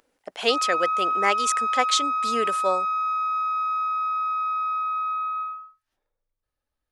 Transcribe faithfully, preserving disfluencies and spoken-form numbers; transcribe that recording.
A painter would think Maggie's complexion beautiful.